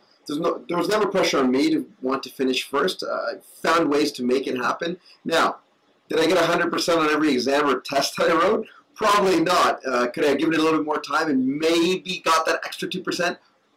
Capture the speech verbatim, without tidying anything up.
there's no, there was never pressure on me to want to finish first. Uh, I found ways to make it happen. Now, did I get one hundred percent on every exam or test that I wrote? Probably not. Uh, could I have given it a little bit more time and maybe got that extra two percent?